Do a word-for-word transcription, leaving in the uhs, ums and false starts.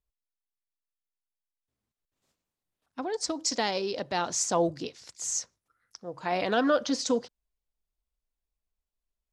I want to talk today about soul gifts. Okay. And I'm not just talking